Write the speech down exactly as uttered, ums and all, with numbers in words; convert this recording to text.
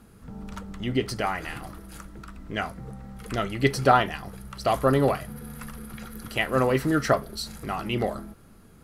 You get to die now. No. No, you get to die now. Stop running away. You can't run away from your troubles. Not anymore.